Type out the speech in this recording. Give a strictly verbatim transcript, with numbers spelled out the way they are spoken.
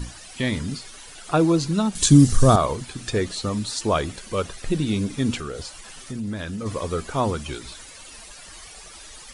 James. I was not too proud to take some slight but pitying interest in men of other colleges.